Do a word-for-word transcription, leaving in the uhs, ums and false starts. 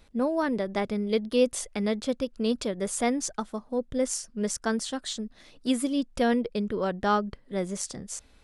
No wonder that in Lydgate's energetic nature the sense of a hopeless misconstruction easily turned into a dogged resistance.